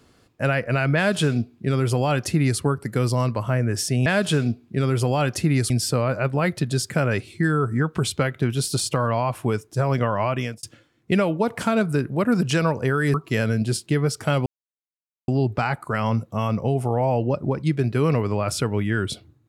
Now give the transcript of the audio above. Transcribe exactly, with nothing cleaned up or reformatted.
And I and I imagine, you know, there's a lot of tedious work that goes on behind the scenes. Imagine, you know, there's a lot of tedious. So I, I'd like to just kind of hear your perspective, just to start off with telling our audience, you know, what kind of the what are the general areas you work in, and just give us kind of a little background on overall what what you've been doing over the last several years.